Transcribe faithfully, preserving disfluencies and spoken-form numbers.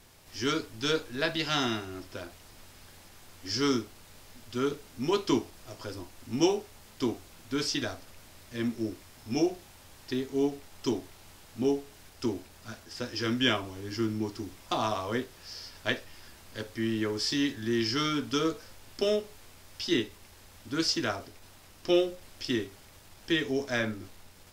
Jeu de labyrinthe. Jeu de moto à présent. Moto, deux syllabes. M O, mo, T O, to. Moto. Ah, j'aime bien moi les jeux de moto. Ah oui. Ouais. Et puis il y a aussi les jeux de pompier. Deux syllabes. Pompier. P O M.